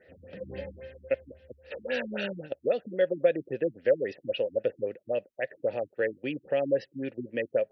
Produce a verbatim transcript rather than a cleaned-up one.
Welcome, everybody, to this very special episode of Extra Hot Crate. We promised you'd we'd make up